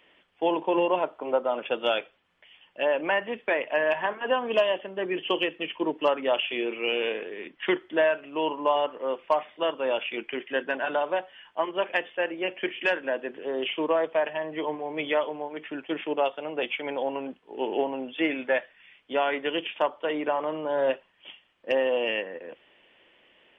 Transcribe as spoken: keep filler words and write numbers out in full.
folkloru haqqında danışacağıq. Məcid bəy, Həmədan vilayətində bir çox etnik qruplar yaşayır. Kürdlər, Lorlar, Farslar da yaşayır türklərdən əlavə. Ancaq əksəriyyət türklərlədir. Şurayı Fərhəngi Ümumi ya Ümumi Kültür Şurasının da iki min onuncu ildə yaydığı kitabda İranın e,